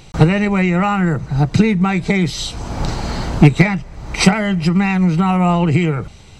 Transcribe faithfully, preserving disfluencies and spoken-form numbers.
But anyway, Your Honor, I plead my case. You can't charge a man who's not all here.